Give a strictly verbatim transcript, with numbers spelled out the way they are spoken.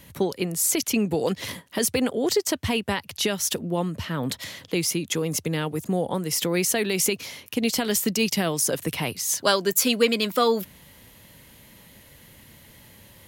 in Sittingbourne has been ordered to pay back just one pound. Lucy joins me now with more on this story. So, Lucy, can you tell us the details of the case? Well, the two women involved